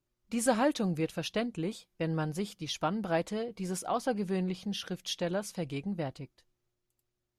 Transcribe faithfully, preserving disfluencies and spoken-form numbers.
Diese Haltung wird verständlich, wenn man sich die Spannbreite dieses außergewöhnlichen Schriftstellers vergegenwärtigt.